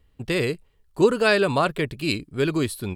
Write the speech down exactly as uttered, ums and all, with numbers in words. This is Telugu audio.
అంటే కూరగాయల మార్కెట్కి వెలుగు ఇస్తుంది.